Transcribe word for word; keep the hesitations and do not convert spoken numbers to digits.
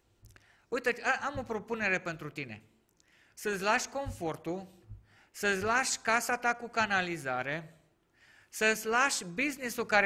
Uite, am o propunere pentru tine. Să-ți lași confortul, să-ți lași casa ta cu canalizare, să-ți lași business-ul care